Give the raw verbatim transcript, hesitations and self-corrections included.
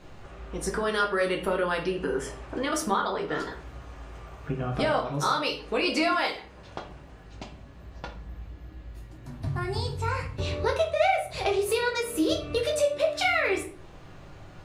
It's a coin-operated photo I D booth. The newest model, even. We know about Yo, models. Ami, what are you doing? Anita, look at this! If you sit on the seat, you can take pictures!